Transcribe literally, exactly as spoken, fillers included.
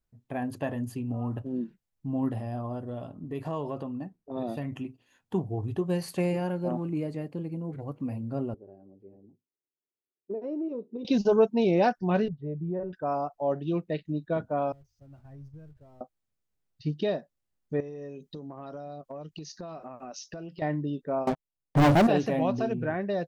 Transparency mode हम्म। Mode है, और अ, देखा होगा तुमने हाँ रिसेंटली। तो वो भी तो बेस्ट है यार अगर वो हाँ। लिया जाए तो, लेकिन वो बहुत महंगा लग रहा है मुझे, है ना। नहीं नहीं, उतनी की जरूरत नहीं है यार। तुम्हारी जे बी एल का, ऑडियो टेक्निका का, सनहाइजर का, ठीक है, फिर तुम्हारा और किसका, स्कल कैंडी का, है ना, स्कल ऐसे बहुत कैंडी। सारे ब्रांड है।